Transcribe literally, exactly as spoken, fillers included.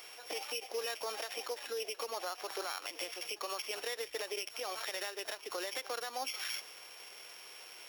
Se circula con tráfico fluido y cómodo, afortunadamente. Eso sí, como siempre, desde la Dirección General de Tráfico les recordamos